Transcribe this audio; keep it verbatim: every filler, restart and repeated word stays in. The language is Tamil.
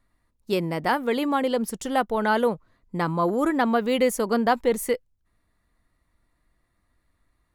என்னதான் வெளிமாநிலம் சுற்றுலா போனாலும் நம்ம ஊரு நம்ம வீடு சுகம் தான் பெருசு.